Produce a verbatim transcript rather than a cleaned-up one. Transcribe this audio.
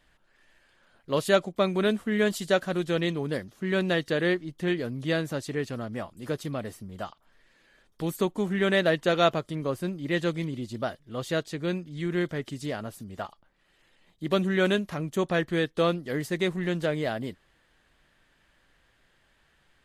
러시아 국방부는 훈련 시작 하루 전인 오늘 훈련 날짜를 이틀 연기한 사실을 전하며 이같이 말했습니다. 보스토크 훈련의 날짜가 바뀐 것은 이례적인 일이지만 러시아 측은 이유를 밝히지 않았습니다. 이번 훈련은 당초 발표했던 열세 개 훈련장이 아닌